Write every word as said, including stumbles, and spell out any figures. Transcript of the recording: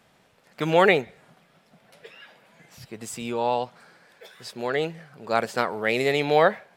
Good morning. It's good to see you all this morning. I'm glad it's not raining anymore.